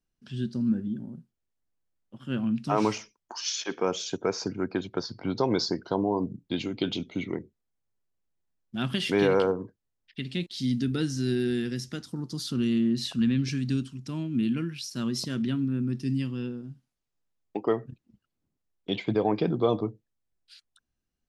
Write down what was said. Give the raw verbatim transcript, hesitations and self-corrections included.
plus de temps de ma vie, en vrai. Après, en même temps, Ah, moi, je, je je sais pas, je sais pas si c'est le jeu auquel j'ai passé le plus de temps, mais c'est clairement un des jeux auxquels j'ai le plus joué. mais après, je suis Mais quelqu'un euh, je suis quelqu'un qui, de base, euh, reste pas trop longtemps sur les, sur les mêmes jeux vidéo tout le temps, mais LoL, ça a réussi à bien me, me tenir. euh, ok. Et tu fais des ranked ou pas un peu?